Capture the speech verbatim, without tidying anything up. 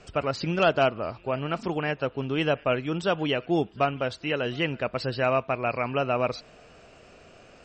Per les cinc de la tarda, quan una furgoneta conduïda per Junts Avui a CUP va envestir a la gent que passejava per la Rambla de Barcelona.